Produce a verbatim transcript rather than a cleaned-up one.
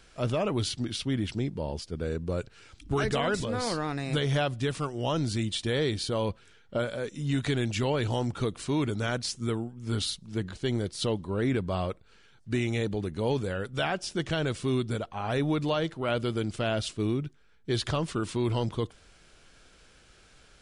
I thought it was Swedish meatballs today, but regardless, I don't know, Ronnie. They have different ones each day, so uh, you can enjoy home-cooked food, and that's the this, the thing that's so great about being able to go there. That's the kind of food that I would like rather than fast food, is comfort food, home-cooked.